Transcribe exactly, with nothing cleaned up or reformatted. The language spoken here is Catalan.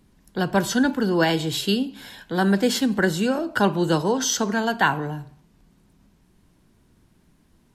La persona produeix, així, la mateixa impressió que el bodegó sobre la taula.